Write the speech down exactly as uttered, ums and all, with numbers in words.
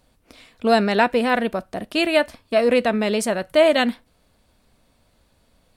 Luemme läpi Harry Potter-kirjat ja yritämme lisätä teidän